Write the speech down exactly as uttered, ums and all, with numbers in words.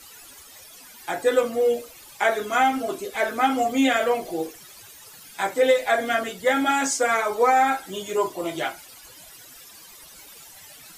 atelo mu alimamu ti alimamu mi alonko atele alimami jama sawa ni Europe kono jam